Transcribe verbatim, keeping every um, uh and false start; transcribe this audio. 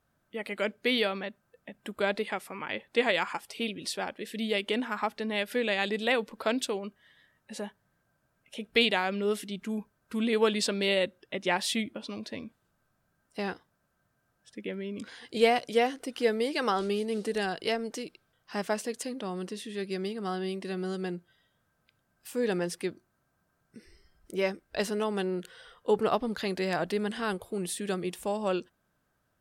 jeg kan godt bede om, at, at du gør det her for mig. Det har jeg haft helt vildt svært ved, fordi jeg igen har haft den her, jeg føler, at jeg er lidt lav på kontoen. Altså, jeg kan ikke bede dig om noget, fordi du, du lever ligesom med, at, at jeg er syg og sådan nogle ting. Ja. Så det giver mening. Ja, ja, det giver mega meget mening, det der. Jamen, det har jeg faktisk ikke tænkt over, men det synes jeg giver mega meget mening, det der med, at man føler, man skal... Ja, altså når man åbner op omkring det her, og det, man har en kronisk sygdom i et forhold,